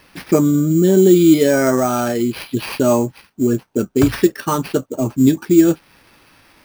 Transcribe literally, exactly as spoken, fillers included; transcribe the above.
familiarize yourself with the basic concept of nuclear